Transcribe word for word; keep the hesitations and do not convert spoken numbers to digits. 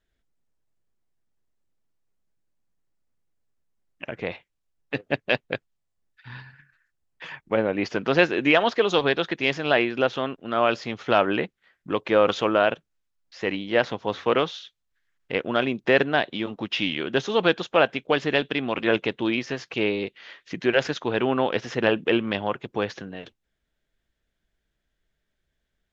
Ok. Bueno, listo. Entonces, digamos que los objetos que tienes en la isla son una balsa inflable, bloqueador solar, cerillas o fósforos, eh, una linterna y un cuchillo. De estos objetos, para ti, ¿cuál sería el primordial que tú dices que si tuvieras que escoger uno, este sería el, el mejor que puedes tener?